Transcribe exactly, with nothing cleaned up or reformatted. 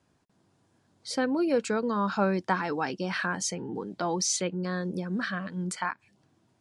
細妹約左我去大圍嘅下城門道食晏飲下午茶